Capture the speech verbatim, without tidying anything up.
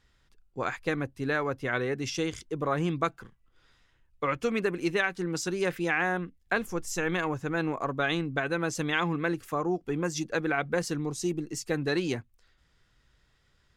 وأحكام التلاوة على يد الشيخ إبراهيم بكر. اعتمد بالإذاعة المصرية في عام ألف وتسعمائة وثمانية وأربعين بعدما سمعه الملك فاروق بمسجد أبي العباس المرسي بالإسكندرية.